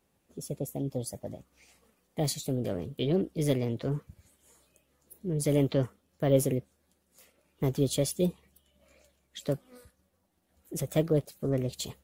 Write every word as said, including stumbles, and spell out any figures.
И с этой стороны тоже совпадает. Дальше что мы делаем? Берем изоленту. Мы изоленту порезали на две части, чтобы затягивать было легче.